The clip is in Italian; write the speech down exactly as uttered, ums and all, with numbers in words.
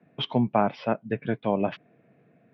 scomparsa decretò la